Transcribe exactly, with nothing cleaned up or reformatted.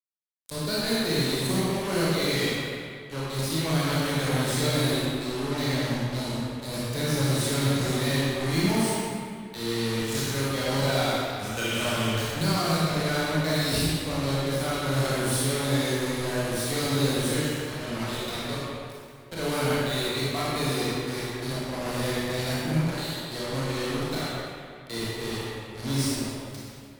Totalmente, y fue un poco lo que, lo que hicimos en la intervención en una tan extensa sesión que tuvimos. Eh, yo creo que ahora... No terminaba nunca. No, no terminaba nunca, ni cuando empezaron las evoluciones de la evolución de la evolución, no me imagino tanto. Pero bueno, eh, es parte de, de, de la probabilidad que tengan y a uno que le gusta, eh, eh, buenísimo.